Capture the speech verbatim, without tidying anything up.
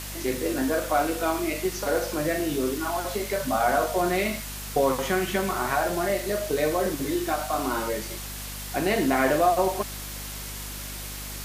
જે તે નગરપાલિકાઓની એટલી સરસ મજાની યોજનાઓ છે કે બાળકોને પોષણક્ષમ આહાર મળે એટલે ફ્લેવર્ડ મિલ્ક આપવામાં આવે છે અને લાડવાઓ પણ